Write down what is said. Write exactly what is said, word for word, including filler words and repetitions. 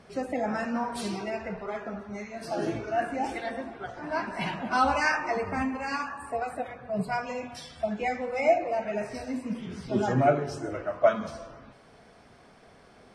Echaste la mano de manera temporal con los medios, Adri, gracias. Gracias por la pregunta. Ahora Alejandra se va a hacer responsable, Santiago, de las relaciones institucionales de la campaña.